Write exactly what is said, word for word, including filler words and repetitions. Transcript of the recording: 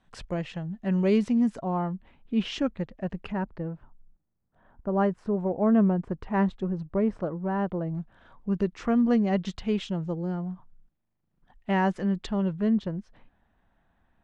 expression, and raising his arm, he shook it at the captive. The light silver ornaments attached to his bracelet rattling with the trembling agitation of the limb, as, in a tone of vengeance,